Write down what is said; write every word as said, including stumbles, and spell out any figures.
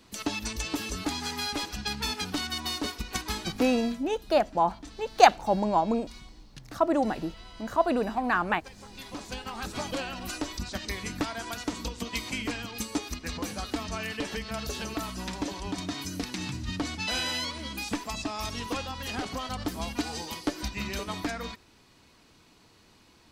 จริงนี่เก็บเหรอนี่เก็บของมึงเหรอมึงเข้าไปดูใหม่ดิมึงเข้าไปดูในห้องน้ำใหม่